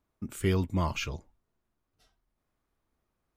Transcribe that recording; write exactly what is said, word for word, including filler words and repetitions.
Field Marshal.